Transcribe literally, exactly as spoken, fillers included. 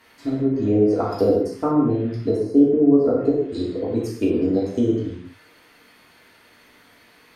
one hundred years after its founding, the city was at the peak of its gaming activity.